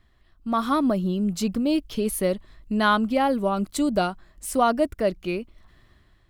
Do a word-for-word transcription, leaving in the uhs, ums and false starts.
ਮਹਾਮਹਿਮ ਜਿਗਮੇ ਖੇਸਰ ਨਾਮਗਯਾਲ ਵਾਂਗਚੁਕ ਦਾ ਸਵਾਗਤ ਕਰਕੇ